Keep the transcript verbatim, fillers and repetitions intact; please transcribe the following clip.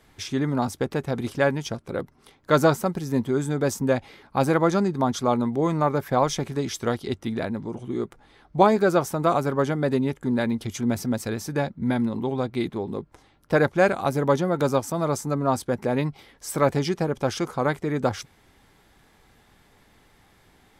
İşgili münasibətlə təbriklərini çatdırıb. Qazaxıstan prezidenti öz növbəsində Azərbaycan idmançılarının bu oyunlarda fəal şəkildə iştirak etdiklərini vurğulayıb. Bu ay Qazaxıstanda Azərbaycan mədəniyyət günlərinin keçirilməsi məsələsi də məmnunluqla qeyd olunub. Tərəflər Azərbaycan və Qazaxıstan arasında münasibətlərin strateji tərəfdaşlıq xarakteri daşıyır.